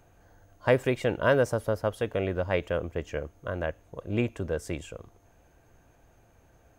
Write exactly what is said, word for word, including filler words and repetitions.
high friction and the subsequently the high temperature, and that lead to the seizure.